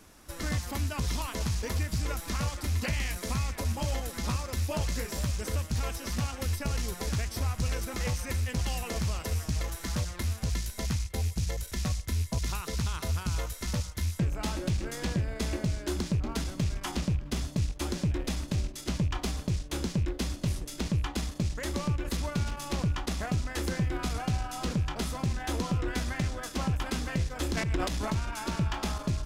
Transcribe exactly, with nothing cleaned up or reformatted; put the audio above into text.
From the heart, it gives you the power to dance, power to move, power to focus. The subconscious mind will tell you that tribalism exists in all of us. Ha ha ha. It's all the man, all the man, people of this world, help me sing out loud a song that will remain with us and make us stand upright.